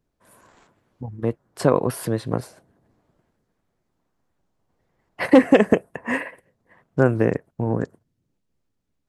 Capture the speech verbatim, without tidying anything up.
もうめっちゃおすすめします。なんで、もう